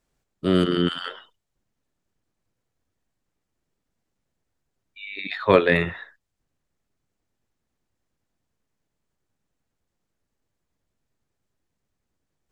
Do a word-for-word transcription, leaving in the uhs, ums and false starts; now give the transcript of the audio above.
Mm, híjole.